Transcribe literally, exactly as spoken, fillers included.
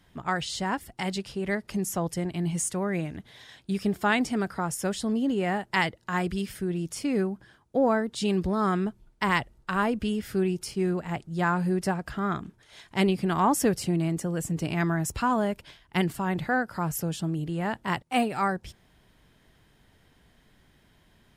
our chef, educator, consultant, and historian. You can find him across social media at I B Foodie two or Gene Blum at I B Foodie two at yahoo dot com. And you can also tune in to listen to Amaris Pollock and find her across social media at A R P.